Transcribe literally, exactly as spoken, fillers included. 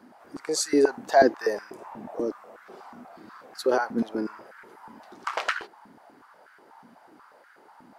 You can see it's a tad thin, but that's what happens when